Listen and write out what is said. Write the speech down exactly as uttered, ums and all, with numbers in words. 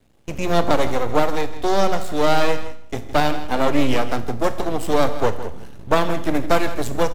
para que resguarde todas las ciudades que están a la orilla, tanto puerto como ciudades puerto. Vamos a incrementar el presupuesto